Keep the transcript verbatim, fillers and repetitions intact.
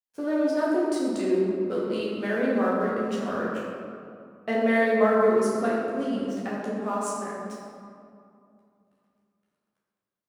So there was nothing to do but leave Mary Margaret in charge, and Mary Margaret was quite pleased at the prospect.